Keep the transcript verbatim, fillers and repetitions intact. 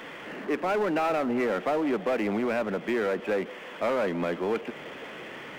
If I were not on the air, if I were your buddy and we were having a beer, I'd say, all right, Michael, what's the...